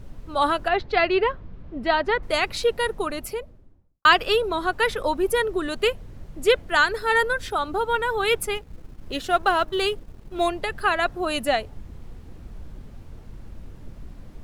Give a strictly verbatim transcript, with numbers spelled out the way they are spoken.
মহাকাশচারীরা যা যা ত্যাগ স্বীকার করেছেন আর এই মহাকাশ অভিযানগুলোতে যে প্রাণ হারানোর সম্ভাবনা হয়েছে, এসব ভাবলেই মনটা খারাপ হয়ে যায়।